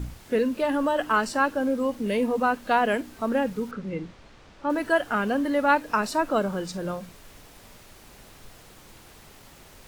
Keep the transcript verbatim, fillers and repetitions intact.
Film के हमर आशाक अनुरूप नहि होबाक कारण हमरा दुख भेल। हम एकर आनंद लेबाक आशा क रहल छलहुँ।